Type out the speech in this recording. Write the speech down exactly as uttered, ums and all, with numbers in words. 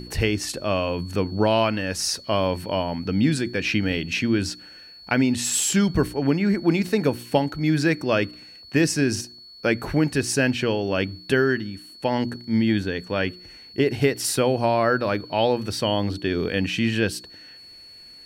taste of the rawness of um, the music that she made. She was, I mean, super. When you when you think of funk music, like this is like quintessential, like dirty funk music. Like it hits so hard, like all of the songs do, and she's just.